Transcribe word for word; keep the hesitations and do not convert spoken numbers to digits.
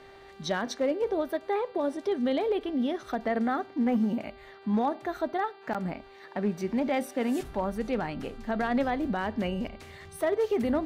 जांच करेंगे तो हो सकता है पॉजिटिव मिले, लेकिन ये खतरनाक नहीं है, मौत का खतरा कम है। अभी जितने टेस्ट करेंगे पॉजिटिव आएंगे, घबराने वाली बात नहीं है। सर्दी के दिनों